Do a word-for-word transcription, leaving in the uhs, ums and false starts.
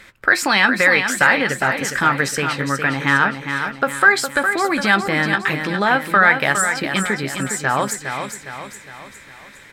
Personally, I'm Personally, very excited, very excited about this conversation, about conversation we're going to have. have. But first, but before, first, we, before jump we jump in, I'd love for our guests to introduce themselves.